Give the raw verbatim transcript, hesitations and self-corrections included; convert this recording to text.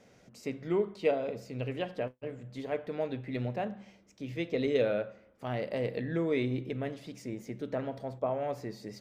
C'est de l'eau qui a, c'est une rivière qui arrive directement depuis les montagnes, ce qui fait qu'elle est, euh, enfin, elle- l'eau est, est magnifique, c'est c'est totalement transparent, c'est c'est